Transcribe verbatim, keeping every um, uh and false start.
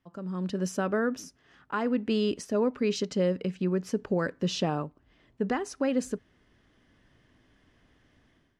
Welcome home to the suburbs. I would be so appreciative if you would support the show. The best way to support